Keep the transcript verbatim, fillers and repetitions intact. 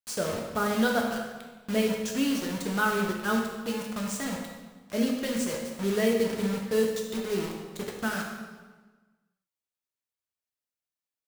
So, by another made treason to marry without the king's consent any princess related in the first degree to the crown.